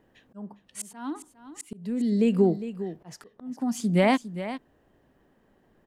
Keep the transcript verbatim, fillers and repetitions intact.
Donc ça, c'est de l'ego. Parce qu'on considère